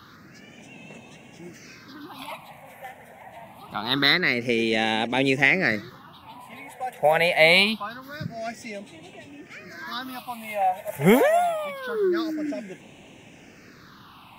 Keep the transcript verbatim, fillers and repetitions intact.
Còn em bé này thì uh, bao nhiêu tháng rồi? twenty-eight.